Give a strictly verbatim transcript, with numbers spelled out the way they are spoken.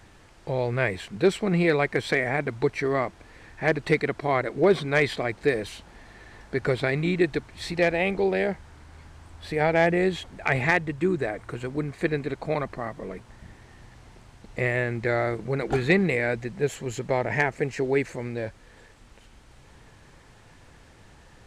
all nice. This one here, like I say, I had to butcher up. I had to take it apart. It was nice like this because I needed to see that angle there. See how that is? I had to do that because it wouldn't fit into the corner properly. And uh, when it was in there, this was about a half inch away from the